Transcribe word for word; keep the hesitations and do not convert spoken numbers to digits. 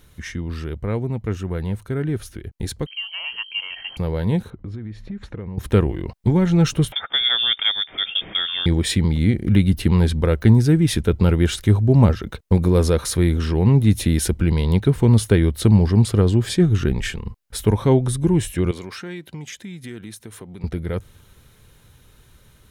уже право на проживание в королевстве и спокойно на основаниях завести в страну вторую. Важно, что его семьи легитимность брака не зависит от норвежских бумажек. В глазах своих жен, детей и соплеменников он остается мужем сразу всех женщин. Сторхаук с грустью разрушает мечты идеалистов об интеграции.